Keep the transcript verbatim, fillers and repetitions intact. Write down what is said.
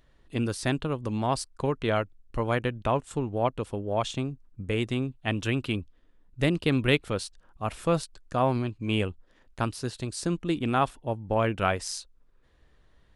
in the center of the mosque courtyard provided doubtful water for washing, bathing, and drinking. Then came breakfast, our first government meal, consisting simply enough of boiled rice.